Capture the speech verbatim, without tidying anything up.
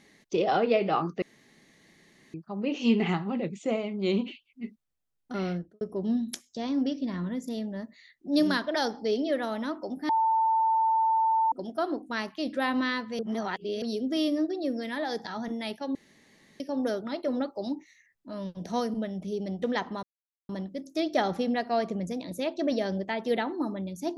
Chỉ ở giai đoạn tuyệt không biết khi nào mới được xem nhỉ? Ờ, tôi cũng chán không biết khi nào nó xem nữa. Nhưng ừ. mà cái đợt tuyển vừa rồi nó cũng khá, cũng có một vài cái drama về họa diễn viên, có nhiều người nói là tạo hình này không không được. Nói chung nó cũng uh, thôi mình thì mình trung lập, mà mình cứ chờ phim ra coi thì mình sẽ nhận xét, chứ bây giờ người ta chưa đóng mà mình nhận xét